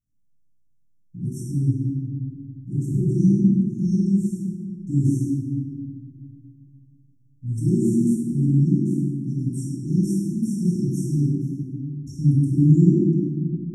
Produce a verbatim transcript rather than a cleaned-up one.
Jetzt beginnt dieses Wissen. Und Jesus beginnt jetzt erstens mit Kultur